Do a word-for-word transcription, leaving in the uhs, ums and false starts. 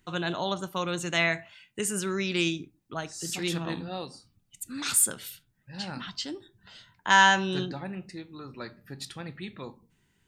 and all of the photos are there. This is really like the Such dream a home. Big house. It's massive. Yeah. Can you imagine? Um, the dining table is like fits twenty people.